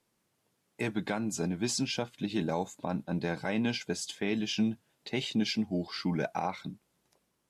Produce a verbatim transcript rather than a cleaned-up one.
Er begann seine wissenschaftliche Laufbahn an der Rheinisch-Westfälischen Technischen Hochschule Aachen.